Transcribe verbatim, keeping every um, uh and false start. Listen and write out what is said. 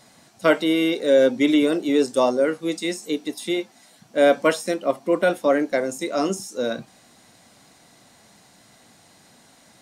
thirty uh, billion U S dollar, which is eighty-three percent uh, of total foreign currency earns uh,